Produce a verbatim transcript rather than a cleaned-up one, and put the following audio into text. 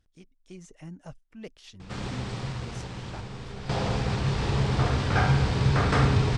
It is an affliction.